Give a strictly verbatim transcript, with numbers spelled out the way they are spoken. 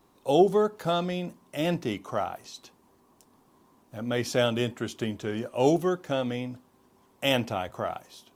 Overcoming Antichrist. That may sound interesting to you. Overcoming Antichrist.